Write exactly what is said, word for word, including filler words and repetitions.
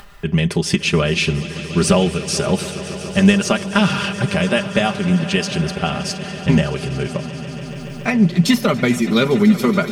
mental situation resolve itself, and then it's like, ah, okay, that bout of indigestion has passed, and now we can move on. And just on a basic level, when you talk about